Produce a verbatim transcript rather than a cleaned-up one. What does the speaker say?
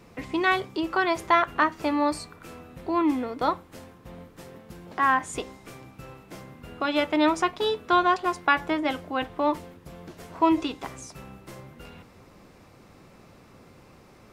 al final y con esta hacemos un nudo, así. Pues ya tenemos aquí todas las partes del cuerpo juntitas.